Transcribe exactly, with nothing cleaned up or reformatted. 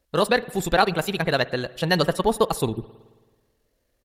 Rosberg fu superato in classifica anche da Vettel, scendendo al terzo posto assoluto.